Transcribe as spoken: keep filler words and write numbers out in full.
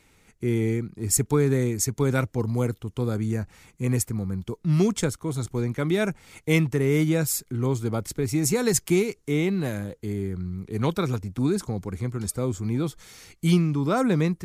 eh, se puede, se puede dar por muerto todavía en este momento. Muchas cosas pueden cambiar, entre ellas los debates presidenciales, que en, eh, en otras latitudes, como por ejemplo en Estados Unidos, indudablemente